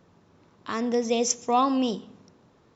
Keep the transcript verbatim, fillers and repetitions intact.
and this is from me.